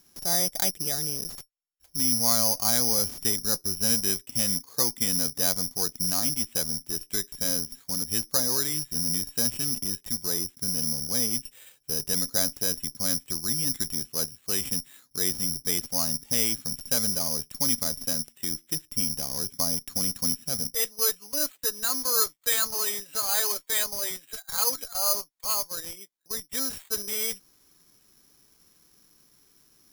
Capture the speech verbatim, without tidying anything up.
Sarek I P R News. Meanwhile, Iowa State Representative Ken Crokin of Davenport's ninety-seventh District says one of his priorities in the new session is to raise the minimum wage. The Democrat says he plans to reintroduce legislation raising the baseline pay from seven dollars and twenty-five cents to fifteen dollars by twenty twenty-seven. It would lift a number of families, Iowa families, out of poverty, reduce the need